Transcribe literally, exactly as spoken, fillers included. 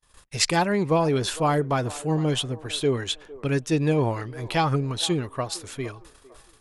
A scattering volley was fired by the foremost of the pursuers, but it did no harm, and Calhoun was soon across the field.